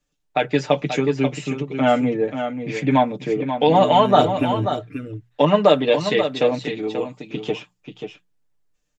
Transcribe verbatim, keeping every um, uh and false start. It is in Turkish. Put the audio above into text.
Herkes hap içiyordu. Duygusuzluk önemliydi. önemliydi. Bir film anlatıyordu. Film ona, ona da, ona da, onun da biraz onun şey, da biraz çalıntı şey, gibi çalıntı bu fikir. fikir.